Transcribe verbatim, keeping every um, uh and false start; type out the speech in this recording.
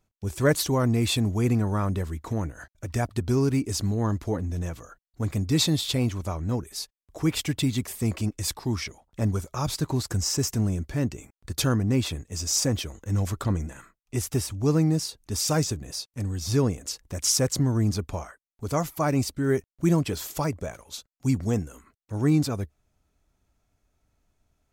With threats to our nation waiting around every corner, adaptability is more important than ever. When conditions change without notice, quick strategic thinking is crucial. And with obstacles consistently impending, determination is essential in overcoming them. It's this willingness, decisiveness, and resilience that sets Marines apart. With our fighting spirit, we don't just fight battles, we win them. Marines are the